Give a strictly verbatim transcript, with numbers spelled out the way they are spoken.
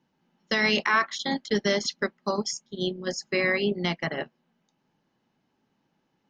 The reaction to this proposed scheme was very negative.